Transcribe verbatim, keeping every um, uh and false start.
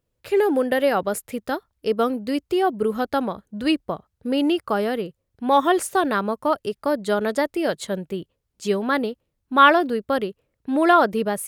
ଦକ୍ଷିଣ-ମୁଣ୍ଡରେ ଅବସ୍ଥିତ ଏବଂ ଦ୍ୱିତୀୟ ବୃହତ୍ତମ ଦ୍ୱୀପ ମିନିକୟରେ ମହଲ୍ସ ନାମକ ଏକ ଜନଜାତି ଅଛନ୍ତି, ଯେଉଁମାନେ ମାଳଦ୍ୱୀପରେ ମୂଳ ଅଧିବାସୀ ।